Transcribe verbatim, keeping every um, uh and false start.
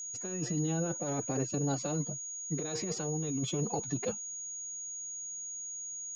Está diseñada para parecer más alta, gracias a una ilusión óptica.